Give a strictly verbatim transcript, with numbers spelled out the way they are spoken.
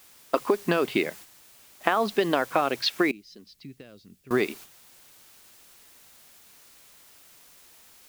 A quick note here. Al's been narcotics-free since two thousand three.